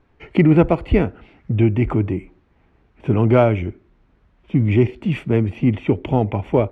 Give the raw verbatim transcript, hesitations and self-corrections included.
qu'il nous appartient de décoder. Ce langage suggestif, même s'il surprend parfois